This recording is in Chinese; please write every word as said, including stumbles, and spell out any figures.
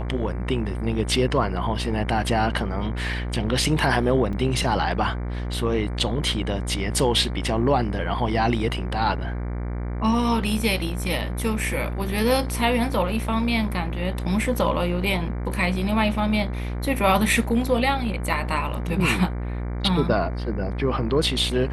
不稳定的那个阶段，然后现在大家可能整个心态还没有稳定下来吧，所以总体的节奏是比较乱的，然后压力也挺大的。哦，理解理解，就是我觉得裁员走了，一方面感觉同事走了有点不开心，另外一方面最主要的是工作量也加大了，对吧？嗯，是的，是的，就很多其实